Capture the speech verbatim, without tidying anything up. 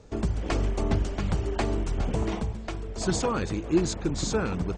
Society is concerned with